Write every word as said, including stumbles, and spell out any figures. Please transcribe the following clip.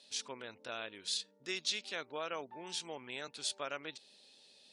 nos comentários. Dedique agora alguns momentos para meditar.